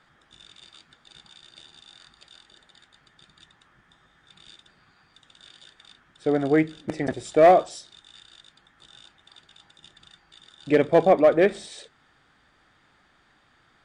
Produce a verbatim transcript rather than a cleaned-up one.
So when the waiting meter starts, you get a pop-up like this.